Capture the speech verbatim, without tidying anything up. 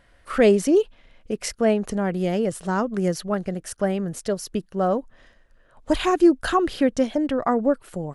"Crazy?" exclaimed Thénardier, as loudly as one can exclaim and still speak low. "What have you come here to hinder our work for?"